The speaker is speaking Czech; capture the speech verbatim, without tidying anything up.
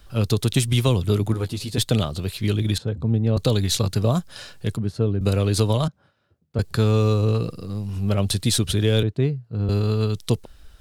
To totiž bývalo do roku dva tisíce čtrnáct, ve chvíli, kdy se jako měnila ta legislativa, jako by se liberalizovala, tak v rámci té subsidiarity to